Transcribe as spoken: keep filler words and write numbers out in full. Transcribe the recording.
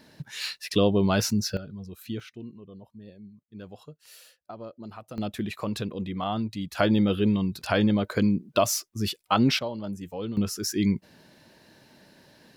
Ich glaube meistens ja immer so vier Stunden oder noch mehr im, in der Woche. Aber man hat dann natürlich Content on Demand. Die Teilnehmerinnen und Teilnehmer können das sich anschauen, wann sie wollen. Und es ist eben